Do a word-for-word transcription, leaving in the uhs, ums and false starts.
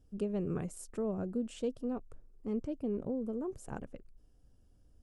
given my straw a good shaking up, and taken all the lumps out of it.